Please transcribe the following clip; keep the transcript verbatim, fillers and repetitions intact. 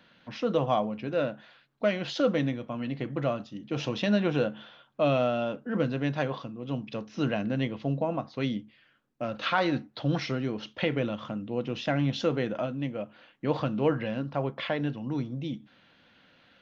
是的话，我觉得关于设备那个方面，你可以不着急。就首先呢，就是呃，日本这边它有很多这种比较自然的那个风光嘛，所以呃，它也同时有配备了很多就相应设备的呃那个有很多人他会开那种露营地。